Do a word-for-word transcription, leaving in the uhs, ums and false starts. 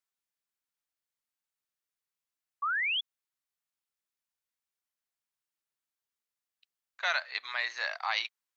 Cara, mas é aí